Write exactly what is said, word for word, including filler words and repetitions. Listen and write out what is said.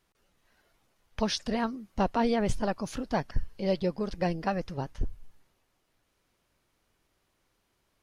Postrean papaia bezalako frutak edo jogurt gaingabetu bat.